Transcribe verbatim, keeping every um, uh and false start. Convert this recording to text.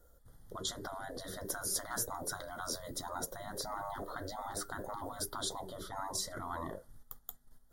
Учитывая дефицит средств на цели развития, настоятельно необходимо искать новые источники финансирования.